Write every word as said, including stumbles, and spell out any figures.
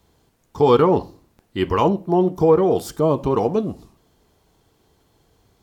Kårå. Iblant må en kåre åska til rommen.